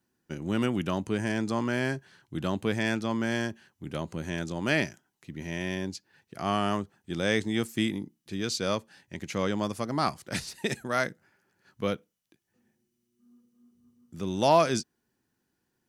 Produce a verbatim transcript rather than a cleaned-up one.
Women, we don't put hands on man. We don't put hands on man. We don't put hands on man. Keep your hands, your arms, your legs, and your feet to yourself and control your motherfucking mouth. That's it, right? But the law is